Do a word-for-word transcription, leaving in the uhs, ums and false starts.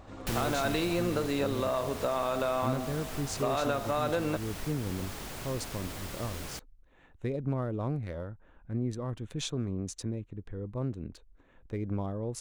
عن علي رضي الله تعالى عنه قال قال European women correspond with ours. They admire long hair and use artificial means to make it appear abundant. They admire also